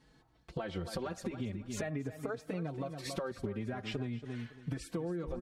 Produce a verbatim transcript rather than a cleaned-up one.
Pleasure. So let's begin. Sandy, the first thing I'd love to start with is actually the story of